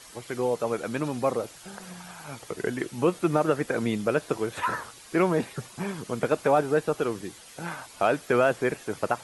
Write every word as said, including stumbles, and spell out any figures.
خش جوه طب يأمنوا من بره. يقول لي بص النهارده في تأمين بلاش تخش. قلت له ماشي وانت خدت وعدي زي شاطر ومشيت. عملت بقى سيرش فتحت